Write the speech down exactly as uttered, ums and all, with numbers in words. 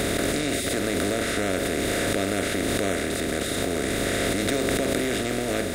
истинной глашатай по нашей пажити мирской, идет по-прежнему один.